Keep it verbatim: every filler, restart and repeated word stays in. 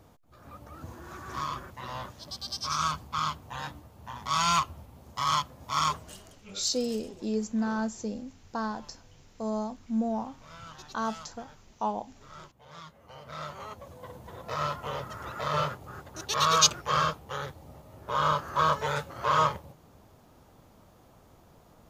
She is nothing but a mole after all.